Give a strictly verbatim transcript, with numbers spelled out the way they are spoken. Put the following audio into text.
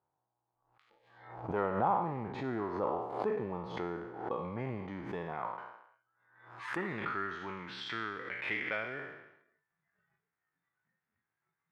There are not many materials that will thicken when stirred, but many do thin out. Thinning occurs when you stir a cake batter